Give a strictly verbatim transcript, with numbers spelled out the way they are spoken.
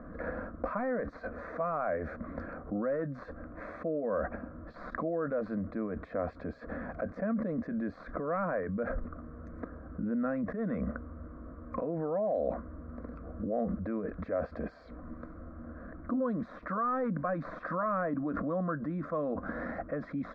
Pirates, five. Reds, four. Score doesn't do it justice. Attempting to describe the ninth inning, overall, won't do it justice. Going stride by stride with Wilmer Difo as he